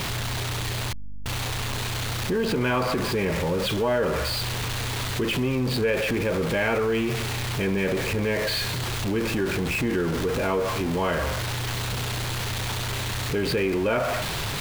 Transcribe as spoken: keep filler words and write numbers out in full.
Here's a mouse example. It's wireless, which means that you have a battery and that it connects with your computer without a wire. There's a left